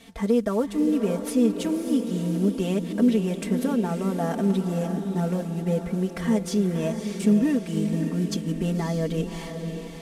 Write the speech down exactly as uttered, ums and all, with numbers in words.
다리 더 중립의 중립이 무대 음리의 최저 나로라 음리의 나로 유배 비미카지네 중불기 링구지기 베나요리